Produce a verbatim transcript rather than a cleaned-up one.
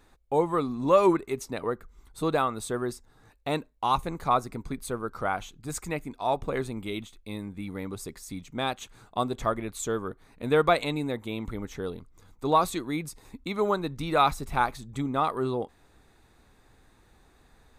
overload its network, slow down the servers, and often cause a complete server crash, disconnecting all players engaged in the Rainbow Six Siege match on the targeted server, and thereby ending their game prematurely. The lawsuit reads, even when the DDoS attacks do not result